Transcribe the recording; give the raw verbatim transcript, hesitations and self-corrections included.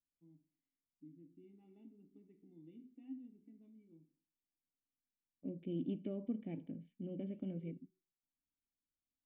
como- y se siguen hablando después de como veinte años de siendo amigos. Ok, y todo por cartas, nunca se conocieron. Sí,